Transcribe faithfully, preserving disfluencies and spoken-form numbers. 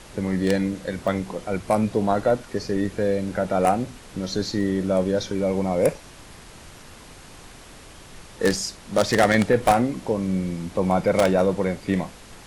muy bien el pan, el pan tomàquet, que se dice en catalán. No sé si lo habías oído alguna vez. Es básicamente pan con tomate rallado por encima.